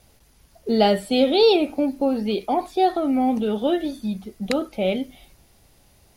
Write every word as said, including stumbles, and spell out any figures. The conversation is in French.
La série est composée entièrement de revisites d'hôtels.